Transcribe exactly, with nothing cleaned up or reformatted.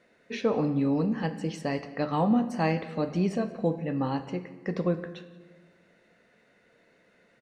Die Europäische Union hat sich seit geraumer Zeit vor dieser Problematik gedrückt.